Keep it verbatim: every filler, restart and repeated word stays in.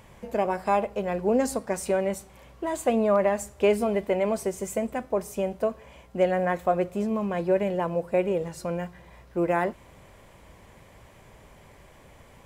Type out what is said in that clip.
Trabajar en algunas ocasiones las señoras, que es donde tenemos el sesenta por ciento del analfabetismo mayor en la mujer y en la zona rural.